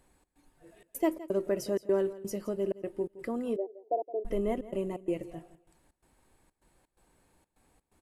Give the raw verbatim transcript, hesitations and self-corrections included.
Este acuerdo persuadió al Consejo de la República Unida para mantener la arena abierta.